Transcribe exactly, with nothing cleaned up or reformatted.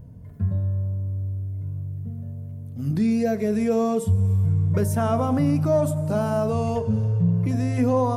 Un día que Dios besaba mi costado y dijo